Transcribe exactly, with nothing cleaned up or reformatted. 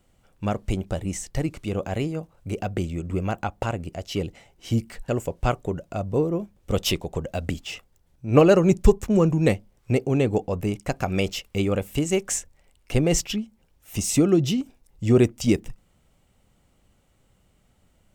mar piny Paris tarik piero ariyo gi abiriyo dwe mar apar gi achiel hik eluf apar kod aboro prochiko kod abich. Nolero ni thoth mwandune ne onego odhi kaka mich e yore physics, chemistry, physiology, yore thieth